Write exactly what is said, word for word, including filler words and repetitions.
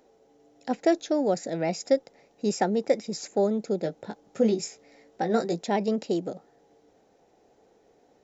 After Chow was arrested, he submitted his phone to the Police but not the charging cable.